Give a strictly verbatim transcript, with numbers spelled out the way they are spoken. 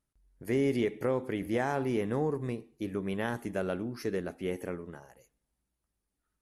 Veri e propri viali enormi illuminati dalla luce della pietra lunare.